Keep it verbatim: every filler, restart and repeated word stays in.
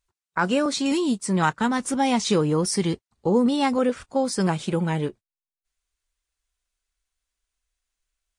上尾市唯一の赤松林を擁する大宮ゴルフコースが広がる。